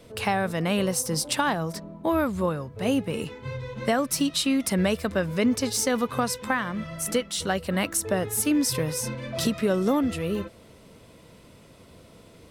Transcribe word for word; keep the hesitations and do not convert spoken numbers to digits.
care of an A-lister's child, or a royal baby. They'll teach you to make up a vintage Silver Cross pram, stitch like an expert seamstress, keep your laundry